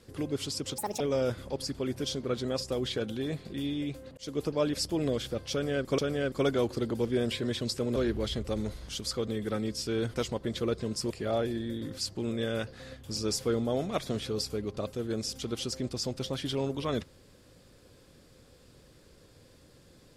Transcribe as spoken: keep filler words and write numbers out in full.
Kluby, wszyscy przedstawiciele opcji politycznych w Radzie Miasta usiedli i przygotowali wspólne oświadczenie. Kolega, u którego bawiłem się miesiąc temu, no i właśnie tam przy wschodniej granicy, też ma pięcioletnią córkę i wspólnie ze swoją mamą martwią się o swojego tatę, więc przede wszystkim to są też nasi zielonogórzanie.